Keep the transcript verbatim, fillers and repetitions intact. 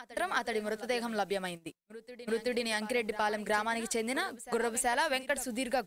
అతడి మృతదేహం లభ్యమైంది. మృతుడిని అంకిరెడ్డిపాలెం గ్రామానికి చెందిన గుర్రపుశాల వెంకట సుదీర్ఘ